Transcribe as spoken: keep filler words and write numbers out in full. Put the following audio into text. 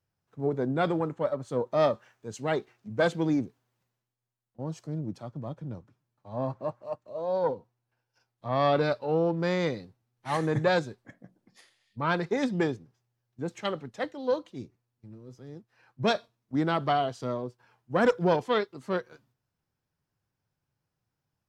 Come on with another wonderful episode of That's Right. You best believe it. On screen, we talk about Kenobi. Oh, oh, oh, oh, that old man out in the desert, minding his business, just trying to protect the little kid. You know what I'm saying? But we're not by ourselves. Right? Well, for for